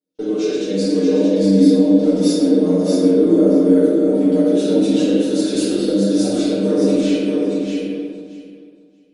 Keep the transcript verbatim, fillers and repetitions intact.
Chrześcijańskie rządki są takie same, same były, ale jak mówi papież Franciszek, to jest Chrystus, to jest Chrystus,